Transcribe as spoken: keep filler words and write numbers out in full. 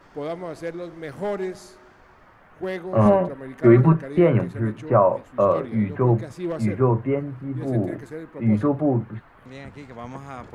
podamos hacer los mejores juegos centroamericanos。有一部电影是叫呃宇宙宇宙编辑部宇宙部。